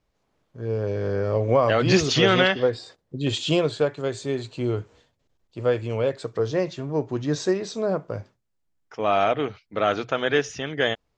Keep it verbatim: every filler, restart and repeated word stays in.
É, algum É o aviso pra destino, gente que né? vai ser. O destino, será que vai ser de que, que vai vir um Hexa pra gente? Pô, podia ser isso, né, rapaz? Claro, o Brasil tá merecendo ganhar.